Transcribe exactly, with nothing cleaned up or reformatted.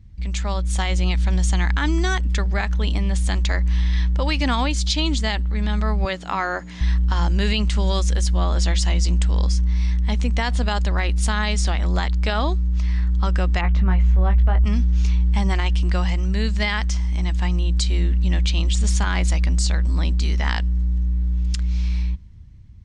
controlled sizing it from the center. I'm not directly in the center, but we can always change that, remember, with our uh, moving tools as well as our sizing tools. I think that's about the right size, so I let go. I'll go back to my select button, and then I can go ahead and move that, and if I need to, you know, change the size, I can certainly do that.